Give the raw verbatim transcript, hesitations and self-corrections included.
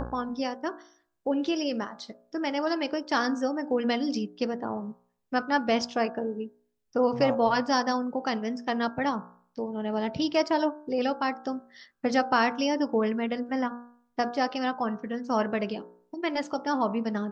Perform किया था, उनके लिए मैच है। तो मैंने बोला मेरे को एक चांस दो, मैं गोल्ड मेडल जीत के बताऊंगी, मैं अपना बेस्ट ट्राई करूंगी। तो फिर बहुत ज्यादा उनको कन्विंस करना पड़ा, तो उन्होंने बोला ठीक है चलो ले लो पार्ट तुम। फिर जब पार्ट लिया तो गोल्ड मेडल मिला, तब जाके मेरा कॉन्फिडेंस और बढ़ गया, तो मैंने इसको अपना हॉबी बना